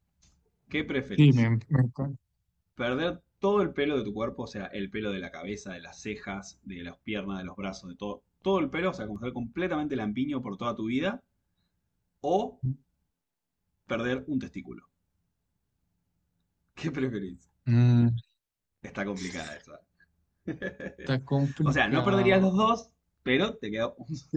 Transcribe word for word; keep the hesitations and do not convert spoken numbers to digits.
¿Qué Sí, preferís? me, me encanta. ¿Perder todo el pelo de tu cuerpo, o sea, el pelo de la cabeza, de las cejas, de las piernas, de los brazos, de todo, todo el pelo, o sea, como ser completamente lampiño por toda tu vida, o perder un testículo? ¿Qué preferís? Mm, Está complicada esa. está O sea, no perderías complicado. los dos, pero te queda un,